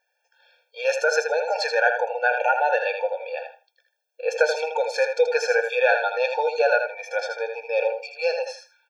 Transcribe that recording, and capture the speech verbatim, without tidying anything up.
y estas se pueden considerar como una rama de la economía. Esta es un concepto que se refiere al manejo y a la administración del dinero y bienes,